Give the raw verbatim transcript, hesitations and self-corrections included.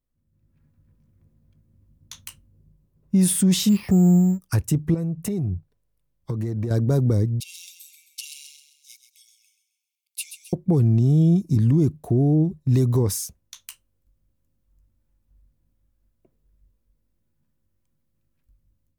Iṣu sísun àti plantain, ọ̀gẹ̀dẹ̀ àgbagbà jẹ́ tí ó wọ́pọ̀ ní ìlú Èkó, Lagos.